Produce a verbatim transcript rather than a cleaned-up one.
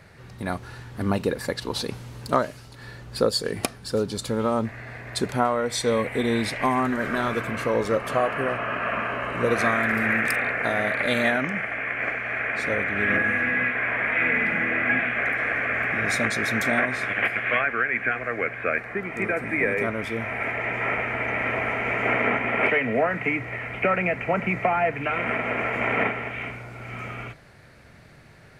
you know, I might get it fixed. We'll see. All right. So let's see. So just turn it on to power. So it is on right now. The controls are up top here. That is on uh, A M. So I'll give you the, the sense of some channels. Five or anytime on our website, C B C dot C A. Train warranty starting at twenty-five nine.